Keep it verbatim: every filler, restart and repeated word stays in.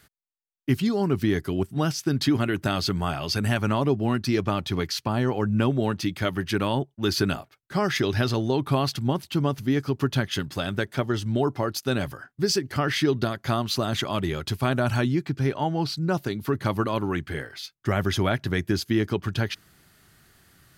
If you own a vehicle with less than two hundred thousand miles and have an auto warranty about to expire or no warranty coverage at all, listen up. CarShield has a low-cost month-to-month vehicle protection plan that covers more parts than ever. Visit carshield.com slash audio to find out how you could pay almost nothing for covered auto repairs. Drivers who activate this vehicle protection...